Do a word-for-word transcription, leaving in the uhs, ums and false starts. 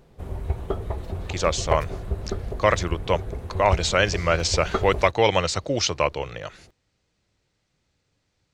kisassaan karsiuduttua kahdessa ensimmäisessä voittaa kolmannessa kuusisataa tonnia.